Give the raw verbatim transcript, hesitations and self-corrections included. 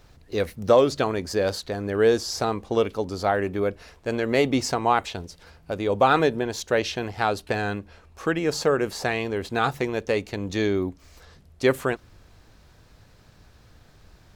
If those don't exist and there is some political desire to do it, then there may be some options. Uh, the Obama administration has been pretty assertive, saying there's nothing that they can do different.